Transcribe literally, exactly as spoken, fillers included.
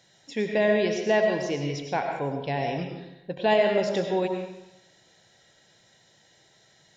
Through various levels in this platform game, the player must avoid